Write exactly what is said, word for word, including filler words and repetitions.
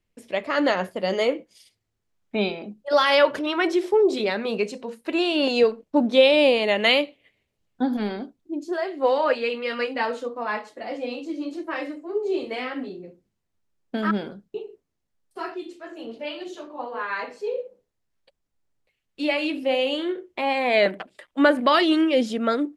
pra Canastra, né? Sim. E lá é o clima de fundir, amiga. Tipo, frio, fogueira, né? Uhum. A gente levou, e aí minha mãe dá o chocolate pra gente, a gente faz o fundir, né, amiga? Uhum. Só que, tipo assim, vem o chocolate e aí vem é, umas bolinhas de manteiga.